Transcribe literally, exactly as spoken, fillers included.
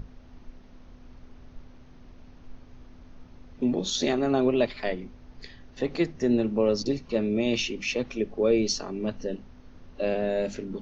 بص يعني انا اقول لك حاجه. فكره ان البرازيل كان ماشي بشكل كويس عامه آه، في البطوله